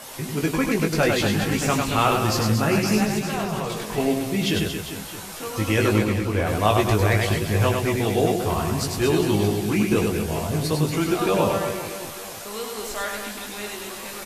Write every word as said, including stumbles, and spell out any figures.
with a quick invitation to become part of this amazing called Vision. Together we can put our love into action to help people of all kinds build or rebuild their lives on the truth of God.